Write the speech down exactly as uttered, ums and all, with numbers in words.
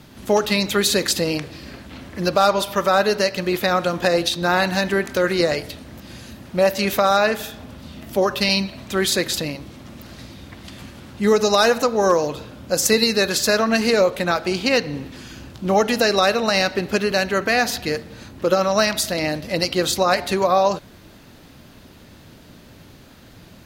fourteen through sixteen, in the Bibles provided that can be found on page nine thirty-eight. Matthew five, fourteen through sixteen. You are the light of the world. A city that is set on a hill cannot be hidden, nor do they light a lamp and put it under a basket, but on a lampstand, and it gives light to all